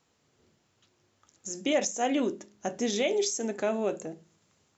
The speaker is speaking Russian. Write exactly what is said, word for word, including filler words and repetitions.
сбер салют а ты женишься на кого то